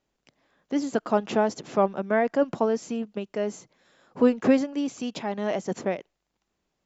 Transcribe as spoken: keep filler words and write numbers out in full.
this is a contrast from American policymakers who increasingly see China as a threat